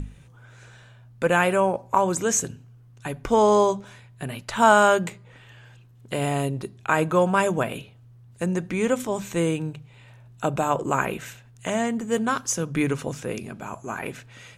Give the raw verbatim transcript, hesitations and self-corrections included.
But I don't always listen. I pull and I tug and I go my way. And the beautiful thing about life and the not so beautiful thing about life